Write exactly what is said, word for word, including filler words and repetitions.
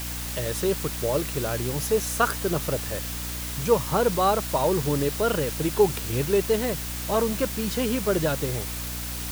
ऐसे फ़ुटबॉल खिलाड़ियों से सख्त नफ़रत है जो हर बार फ़ाउल होने पर रेफ़री को घेर लेते हैं और उनके पीछे ही पड़ जाते हैं।